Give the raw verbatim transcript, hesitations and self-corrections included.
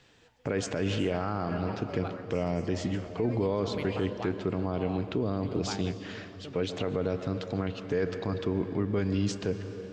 para estagiar, muito tempo para decidir o que eu gosto, porque a arquitetura é uma área muito ampla, assim, você pode trabalhar tanto como arquiteto quanto urbanista.